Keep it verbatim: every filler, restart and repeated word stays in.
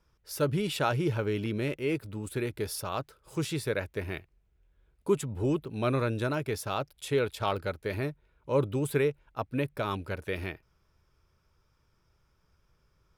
سبھی شاہی حویلی میں ایک دوسرے کے ساتھ خوشی سے رہتے ہیں۔ کچھ بھوت منورنجنا کے ساتھ چھیڑ چھاڑ کرتے ہیں اور دوسرے اپنے کام کرتے ہیں۔